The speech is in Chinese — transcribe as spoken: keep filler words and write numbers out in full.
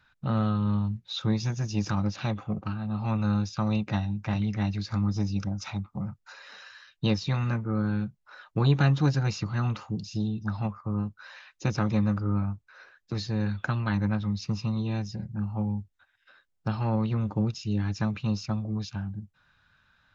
嗯，属于是自己找的菜谱吧，然后呢，稍微改改一改就成我自己的菜谱了。也是用那个，我一般做这个喜欢用土鸡，然后和再找点那个，就是刚买的那种新鲜椰子，然后然后用枸杞啊、姜片、香菇啥的。